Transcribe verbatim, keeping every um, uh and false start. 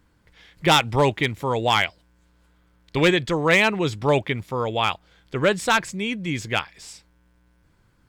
got broken for a while. The way that Duran was broken for a while. The Red Sox need these guys.